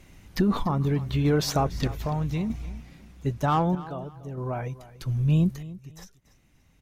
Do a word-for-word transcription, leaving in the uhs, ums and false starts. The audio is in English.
Two hundred years after founding, the Dawn got the right to mint its